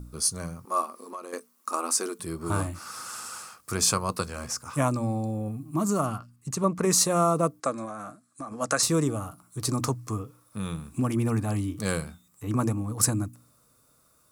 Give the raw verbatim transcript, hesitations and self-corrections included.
ですね。まあ生まれ変わらせるという部分、はい、プレッシャーもあったんじゃないですか。いや、あのー、まずは一番プレッシャーだったのは、まあ、私よりはうちのトップ、うん、森みのりであり、ええ、今でもお世話になって